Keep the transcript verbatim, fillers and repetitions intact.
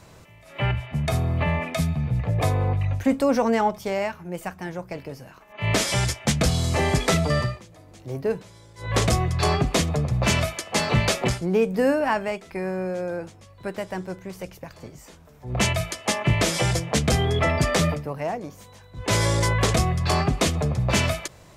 Plutôt journée entière, mais certains jours quelques heures. Les deux. Les deux avec euh, peut-être un peu plus d'expertise. Plutôt réaliste.